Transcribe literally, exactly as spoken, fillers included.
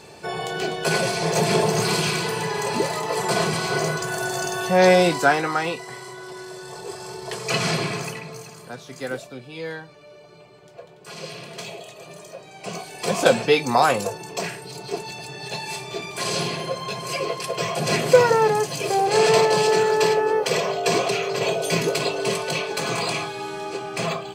Okay, dynamite. That should get us through here. It's a big mine.